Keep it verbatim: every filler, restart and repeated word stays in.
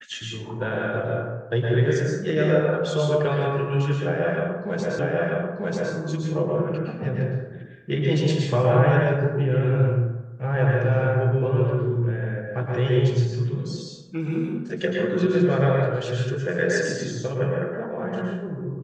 da, da empresa, e aí ela absorve aquela metodologia para ela, começa a ela, começa a reduzir o problema que está dentro. E aí tem gente que fala, ah, ela está copiando, ah, ela está roubando é, patentes e tudo isso. Uhum. Você quer produzir mais barato, a gente te oferece isso, só vai para a máquina.